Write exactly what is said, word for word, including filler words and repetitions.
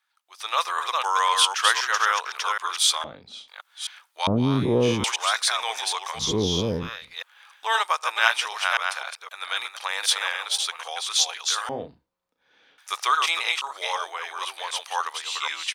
with another of the borough's treasure trail interpretive signs. Wide, relaxing overlook on Soleil. Learn about the natural habitat and the many plants and animals that call this lake their home. The thirteen acre waterway was once part of a huge